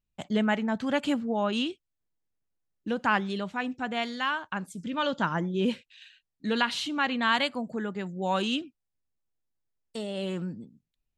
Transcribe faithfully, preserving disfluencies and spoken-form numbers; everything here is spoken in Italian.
le marinature che vuoi, lo tagli, lo fai in padella, anzi prima lo tagli, lo lasci marinare con quello che vuoi e